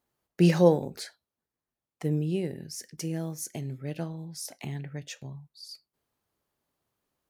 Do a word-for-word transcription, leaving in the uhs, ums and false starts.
Behold, the Muse deals in riddles and rituals.